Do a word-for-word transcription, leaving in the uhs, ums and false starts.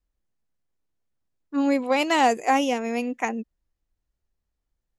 Muy buenas. Ay, a mí me encanta.